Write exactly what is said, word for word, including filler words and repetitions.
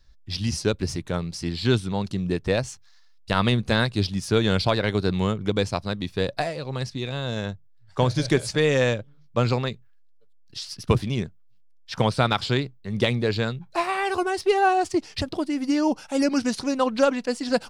je lis ça, puis là, c'est comme, c'est juste du monde qui me déteste. Puis en même temps que je lis ça, il y a un char qui est à côté de moi, le gars baisse sa fenêtre, puis il fait « Hey, Romain Inspirant, euh, continue ce que tu fais, euh, bonne journée. » C'est pas fini, là. Je continue à marcher, une gang de jeunes. « Hey, Romain Inspirant, j'aime trop tes vidéos. Hey, là, moi, je me suis trouvé un autre job, j'ai fait ci, j'ai fait...